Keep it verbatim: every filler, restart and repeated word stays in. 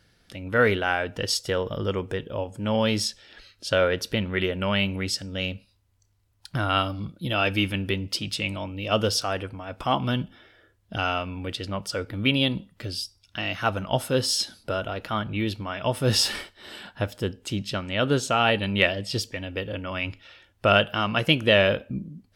very loud, there's still a little bit of noise. So it's been really annoying recently. Um, you know, I've even been teaching on the other side of my apartment, um, which is not so convenient because I have an office, but I can't use my office. I have to teach on the other side. And yeah, it's just been a bit annoying. But um, I think there,